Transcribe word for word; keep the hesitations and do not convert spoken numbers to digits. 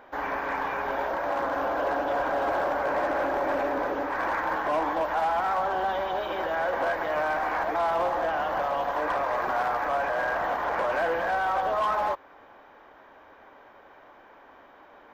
والضحى والليل إذا سجى ما ودعك ربك وما قلى وللآخرة